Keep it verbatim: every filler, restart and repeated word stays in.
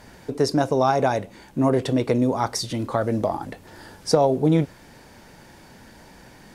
with this methyl iodide in order to make a new oxygen-carbon bond. So when you